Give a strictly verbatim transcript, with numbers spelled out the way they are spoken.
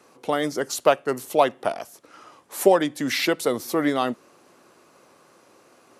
plane's expected flight path. forty-two ships and thirty-nine